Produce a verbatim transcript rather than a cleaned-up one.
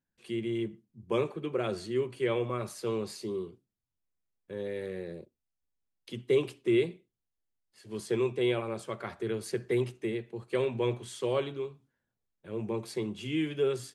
adquirir Banco do Brasil, que é uma ação assim, é, que tem que ter. Se você não tem ela na sua carteira, você tem que ter, porque é um banco sólido, é um banco sem dívidas,